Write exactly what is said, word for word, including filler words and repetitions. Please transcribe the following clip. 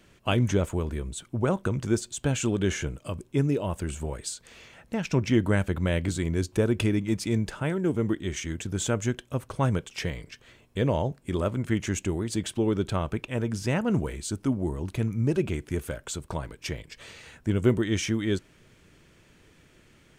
I'm Jeff Williams. Welcome to this special edition of In the Author's Voice. National Geographic magazine is dedicating its entire November issue to the subject of climate change. In all, eleven feature stories explore the topic and examine ways that the world can mitigate the effects of climate change. The November issue is